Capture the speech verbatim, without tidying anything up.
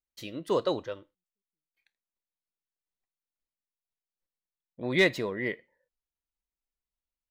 行作斗争。五月九日，